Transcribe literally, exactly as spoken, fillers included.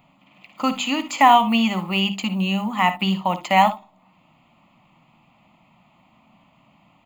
Could you tell me the way to New Happy Hotel?